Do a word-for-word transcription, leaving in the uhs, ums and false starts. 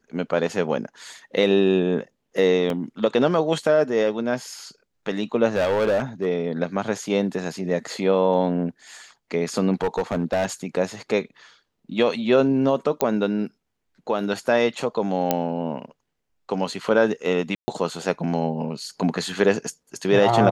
me parece buena. El, eh, lo que no me gusta de algunas películas de ahora, de las más recientes, así de acción, que son un poco fantásticas, es que yo, yo noto cuando, cuando está hecho como, como si fuera eh, dibujos, o sea, como, como que si fuera- estuviera hecho en la